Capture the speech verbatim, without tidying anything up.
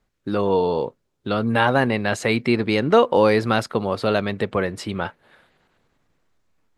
¿Lo, lo nadan en aceite hirviendo o es más como solamente por encima?